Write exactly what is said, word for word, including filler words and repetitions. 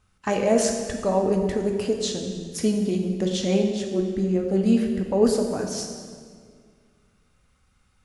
I asked to go into the kitchen, thinking the change would be a relief to both of us.